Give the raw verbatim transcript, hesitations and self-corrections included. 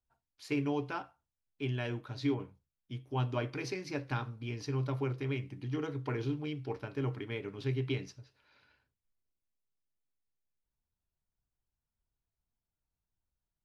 se nota en la educación y cuando hay presencia también se nota fuertemente. Entonces yo creo que por eso es muy importante lo primero, no sé qué piensas.